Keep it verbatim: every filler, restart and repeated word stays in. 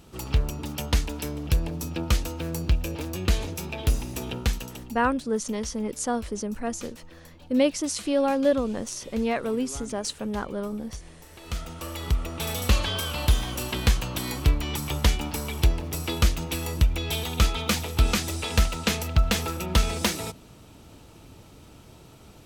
Boundlessness in itself is impressive. It makes us feel our littleness, and yet releases us from that littleness.